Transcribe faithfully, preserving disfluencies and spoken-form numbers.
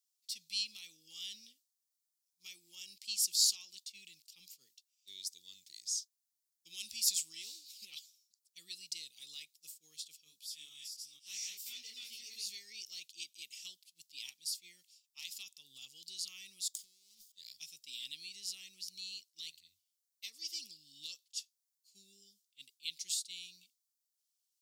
to be my one, my one piece of solitude and comfort. It was the One Piece. The One Piece is real? No. I really did. I liked the Forest of Hope so much. I, I found it, I think it was very, like, it, it helped with the atmosphere. I thought the level design was cool. Yeah. I thought the enemy design was neat. Like, mm-hmm. everything looked cool and interesting